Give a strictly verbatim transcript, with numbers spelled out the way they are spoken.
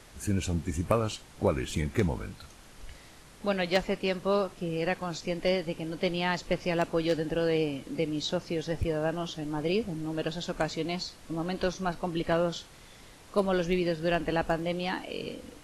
¿Acciones anticipadas cuáles y en qué momento? Bueno, yo hace tiempo que era consciente de que no tenía especial apoyo dentro de, de mis socios de Ciudadanos en Madrid, en numerosas ocasiones, en momentos más complicados como los vividos durante la pandemia. Eh,